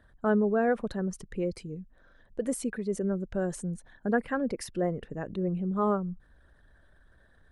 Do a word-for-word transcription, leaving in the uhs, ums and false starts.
I am aware of what I must appear to you, but this secret is another person's, and I cannot explain it without doing him harm.